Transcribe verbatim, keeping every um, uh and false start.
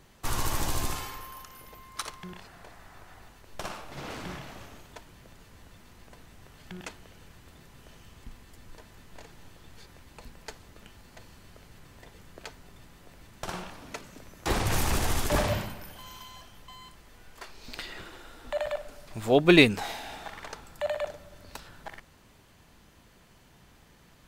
Во, блин.